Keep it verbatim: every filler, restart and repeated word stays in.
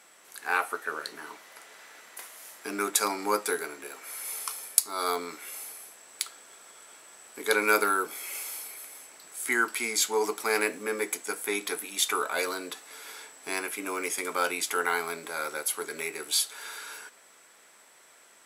Africa right now. And no telling what they're going to do. Um, they got another fear piece, will the planet mimic the fate of Easter Island? And if you know anything about Easter Island, uh, that's where the natives